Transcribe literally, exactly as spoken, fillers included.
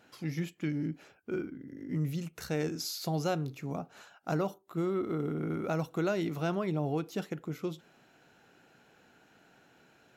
juste euh, une ville très sans âme, tu vois. Alors que, euh, alors que là, il, vraiment, il en retire quelque chose